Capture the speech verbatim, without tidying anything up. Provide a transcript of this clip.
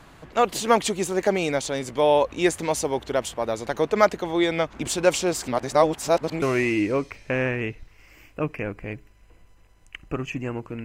No, trzymam kciuki za te kamienie na szaniec, bo jestem osobą, która przypada za taką tematykę wojenną i przede wszystkim... No i okej, okej, okej. Porучениamo con